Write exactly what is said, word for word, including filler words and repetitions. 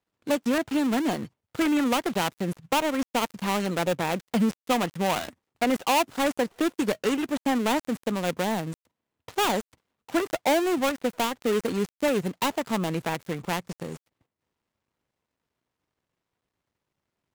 like European linen, premium luggage options, buttery soft Italian leather bags, and so much more. And it's all priced at fifty to eighty percent less than similar brands. Plus, Quince only works with factories that use safe and ethical manufacturing practices.